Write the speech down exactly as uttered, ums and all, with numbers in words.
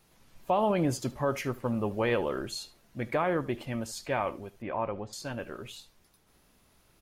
Following his departure from the Whalers, McGuire became a scout with the Ottawa Senators.